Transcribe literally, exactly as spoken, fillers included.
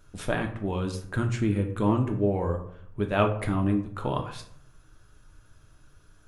The fact was, the country had gone to war without counting the cost.